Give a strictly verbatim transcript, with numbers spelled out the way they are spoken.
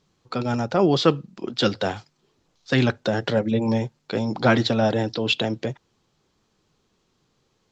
का गाना था वो सब चलता है, सही लगता है ट्रैवलिंग में, कहीं गाड़ी चला रहे हैं तो उस टाइम पे।